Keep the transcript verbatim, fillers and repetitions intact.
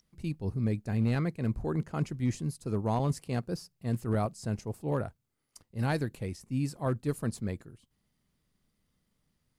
people who make dynamic and important contributions to the Rollins campus and throughout Central Florida. In either case, these are difference makers.